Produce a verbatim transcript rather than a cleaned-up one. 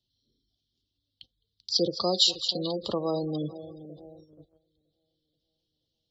Циркач, кино про войну.